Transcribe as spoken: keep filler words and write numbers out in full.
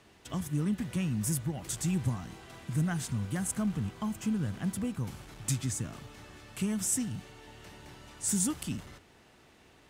of the Olympic Games is brought to you by the National Gas Company of Trinidad and Tobago, Digicel, K F C, Suzuki,